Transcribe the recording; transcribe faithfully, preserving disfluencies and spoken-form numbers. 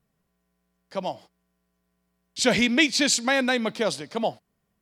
Come on. So he meets this man named Melchizedek. Come on.